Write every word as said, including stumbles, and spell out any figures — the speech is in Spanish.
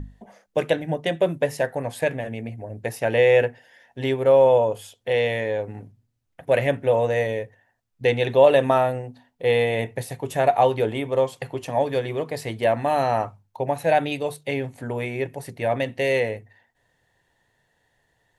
porque al mismo tiempo empecé a conocerme a mí mismo, empecé a leer libros, eh, por ejemplo, de Daniel Goleman, eh, empecé a escuchar audiolibros, escuché un audiolibro que se llama Cómo hacer amigos e influir positivamente